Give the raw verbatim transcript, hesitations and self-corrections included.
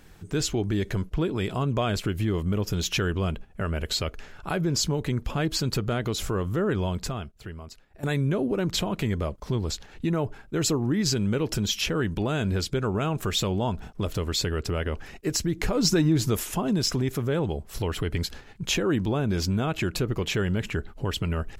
This will be a completely unbiased review of Middleton's Cherry Blend. Aromatics suck. I've been smoking pipes and tobaccos for a very long time, three months, and I know what I'm talking about, clueless. You know, there's a reason Middleton's Cherry Blend has been around for so long, leftover cigarette tobacco. It's because they use the finest leaf available, floor sweepings. Cherry Blend is not your typical cherry mixture, horse manure.